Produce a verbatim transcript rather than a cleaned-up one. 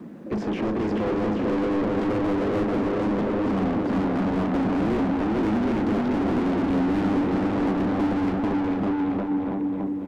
It's a short